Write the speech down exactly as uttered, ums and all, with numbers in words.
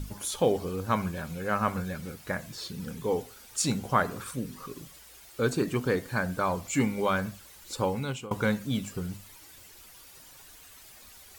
凑合他们两个，让他们两个感情能够尽快的复合。而且就可以看到俊湾从那时候跟义纯